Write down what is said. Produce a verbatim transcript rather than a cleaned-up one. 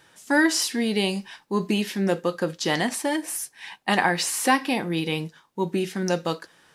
First reading will be from the book of Genesis, and our second reading will be from the book